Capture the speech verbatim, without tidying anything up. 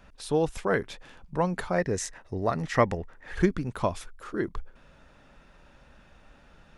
sore throat, bronchitis, lung trouble, whooping cough, croup.